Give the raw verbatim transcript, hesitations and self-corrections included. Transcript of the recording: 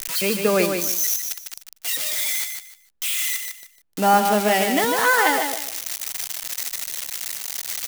Tirei dois. Nossa, velho. Não.